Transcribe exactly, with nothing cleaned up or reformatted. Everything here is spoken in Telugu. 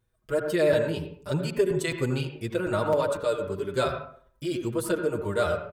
ప్రత్యయాన్ని అంగీకరించే కొన్ని ఇతర నామవాచకాలు బదులుగా ఈ ఉపసర్గను కూడా